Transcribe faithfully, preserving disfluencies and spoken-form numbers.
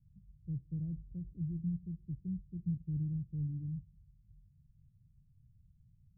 Das bereits Testergebnisse zu fünf Stück Motorrädern vorliegen.